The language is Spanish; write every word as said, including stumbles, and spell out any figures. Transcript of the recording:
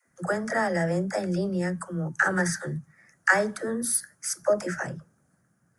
encuentra a la venta en línea como Amazon, iTunes, Spotify.